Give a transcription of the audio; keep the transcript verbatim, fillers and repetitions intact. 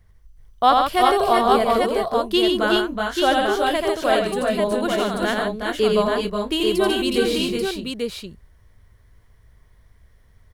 অখ্যাত অজ্ঞাত কিংবা স্বল্পখ্যাত কয়েকজন বঙ্গসন্তান এবং তিনজন বিদেশী।